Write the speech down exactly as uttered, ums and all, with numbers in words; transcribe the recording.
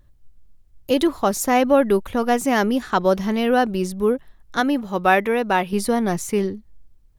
এইটো সঁচাই বৰ দুখ লগা যে আমি সাৱধানে ৰোৱা বীজবোৰ আমি ভবাৰ দৰে বাঢ়ি যোৱা নাছিল।